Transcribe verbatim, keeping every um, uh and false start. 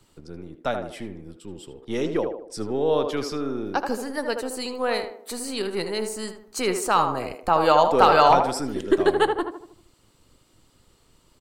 等着你带你去你的住所，也有，只不过就是啊，可是那个就是因为就是有点类似介绍呢，导游，导游，他就是你的导游。